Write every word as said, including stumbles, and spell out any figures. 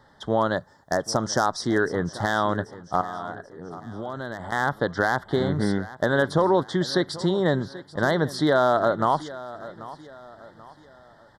It's one at, at some shops here in town, uh, one and a half at DraftKings, mm-hmm. and then a total of two sixteen, and, and I even see a, an off...